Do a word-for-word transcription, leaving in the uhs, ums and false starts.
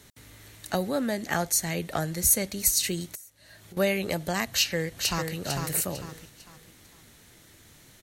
A woman outside on the city streets wearing a black shirt talking on the phone.